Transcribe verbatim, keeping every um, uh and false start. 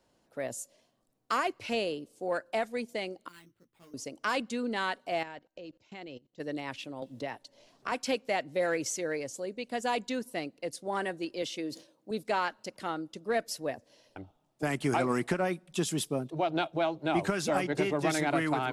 Chris, I pay for everything I'm proposing. I do not add a penny to the national debt. I take that very seriously because I do think it's one of the issues we've got to come to grips with. Thank you, Hillary. I, Could I just respond? Well, no. Well, no. Because sir, I because did we're running out of time.